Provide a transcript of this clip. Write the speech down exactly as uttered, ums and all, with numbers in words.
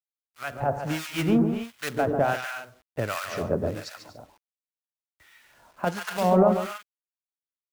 و تصمیم گیری به بشر ارائه شده در این زمان. حضرت بحالا